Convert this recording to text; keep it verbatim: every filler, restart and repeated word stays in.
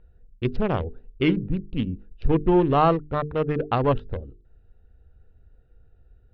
এছাড়াও এই দ্বীপটি ছোট লাল কাঁকড়াদের আবাসস্থল।